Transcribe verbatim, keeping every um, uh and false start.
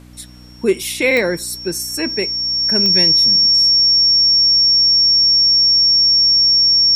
which share specific conventions.